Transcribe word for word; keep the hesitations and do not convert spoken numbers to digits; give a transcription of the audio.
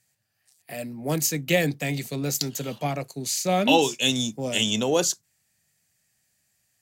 And once again, thank you for listening to the Prodigal Sons. Oh, and you, and you know what's